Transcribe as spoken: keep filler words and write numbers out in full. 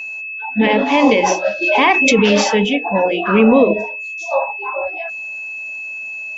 My appendix had to be surgically removed.